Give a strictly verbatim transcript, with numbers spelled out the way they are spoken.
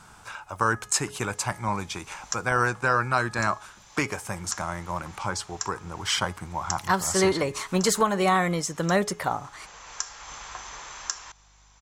a very particular technology. But there are there are no doubt bigger things going on in post-war Britain that were shaping what happened. Absolutely. I mean, just one of the ironies of the motor car